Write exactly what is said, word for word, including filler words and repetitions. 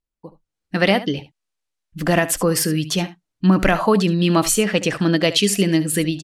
Вряд ли. В городской суете мы проходим мимо всех этих многочисленных заведений.